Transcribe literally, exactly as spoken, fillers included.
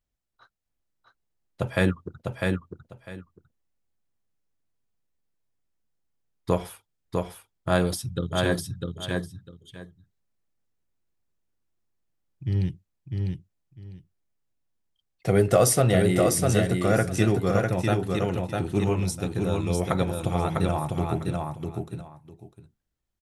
طب حلو ده، طب حلو ده، طب حلو ده. تحفة. تحفة. ايوه ايوه السندوتشات دي. السندوتشات دي. السندوتشات دي. امم. امم. امم. طب انت اصلا طب انت يعني اصلا نزلت يعني القاهرة كتير نزلت القاهرة وجربت كتير مطاعم كتير، ولا وجربت كنت مطاعم بتقول كتير، ولا كنت هولمز ده بتقول كده اللي هولمز هو ده حاجة كده اللي مفتوحة هو حاجة عندنا مفتوحة وعندكم عندنا كده؟ وعندكم كده.